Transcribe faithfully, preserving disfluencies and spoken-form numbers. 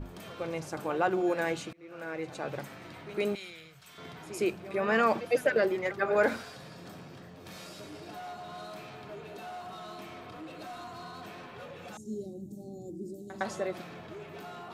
connessa con la luna, i cicli lunari, eccetera. Quindi sì, più o meno questa è la linea di lavoro. Sì, è un po' bisogna essere